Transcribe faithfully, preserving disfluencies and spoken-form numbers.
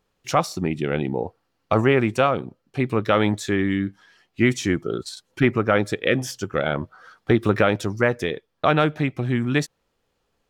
trust the media anymore. I really don't. People are going to YouTubers. People are going to Instagram. People are going to Reddit. I know people who listen